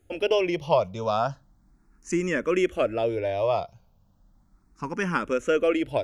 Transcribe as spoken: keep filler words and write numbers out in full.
ผมก็โดนรีพอร์ตดิวะซีเนียร์ก็รีพอร์ตเราอยู่แล้วอ่ะเขาก็ไปหาเพอร์เซอร์ก็รีพอร์ต